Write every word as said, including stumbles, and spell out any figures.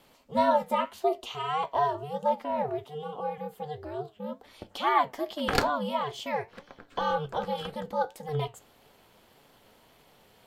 No, it's actually Cat. Uh, we would like our original order for the girls group. Cat, Cookie. Oh, yeah, sure. Um, okay, you can pull up to the next